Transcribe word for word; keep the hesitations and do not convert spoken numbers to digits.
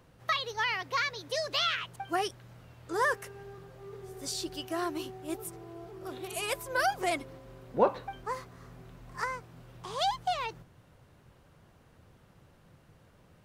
Fighting origami do that! Wait, look! The Shikigami, it's... it's moving! What? Uh, uh, hey there,